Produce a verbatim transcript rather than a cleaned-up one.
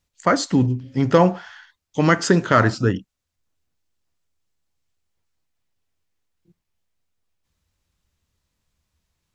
faz tudo. Então, como é que você encara isso daí?